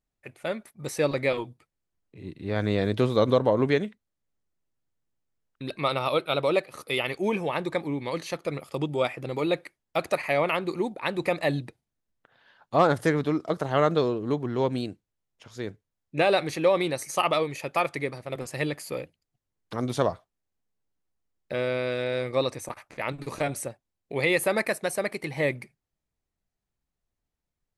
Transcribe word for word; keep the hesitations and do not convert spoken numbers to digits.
انت فاهم؟ بس يلا جاوب. يعني يعني تقصد عنده اربع قلوب يعني؟ لا، ما انا هقول، انا بقول لك اخ- يعني قول هو عنده كام قلوب، ما قلتش اكتر من الاخطبوط بواحد، انا بقول لك اكتر حيوان عنده قلوب عنده كام قلب. اه انا افتكر بتقول اكتر حيوان عنده قلوب اللي هو مين؟ شخصيا. لا لا، مش اللي هو مين، اصل صعب قوي مش هتعرف تجيبها، فانا بسهل لك السؤال. عنده سبعة. آه غلط يا صاحبي، عنده خمسة. وهي سمكة اسمها سمكة الهاج.